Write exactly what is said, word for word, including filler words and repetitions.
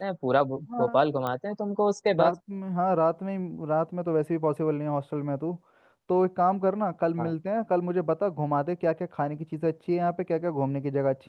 हैं, पूरा भो- हाँ भोपाल घुमाते हैं तुमको उसके बाद। रात में, हाँ रात में ही- रात में तो वैसे भी पॉसिबल नहीं है, हॉस्टल में तू। तो एक काम करना, कल हाँ मिलते हैं, कल मुझे बता घुमा दे क्या क्या खाने की चीज़ें अच्छी है यहाँ पे, क्या क्या घूमने की जगह अच्छी